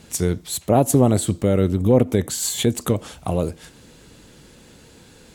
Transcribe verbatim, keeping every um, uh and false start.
spracované super, Gore-Tex, všetko, ale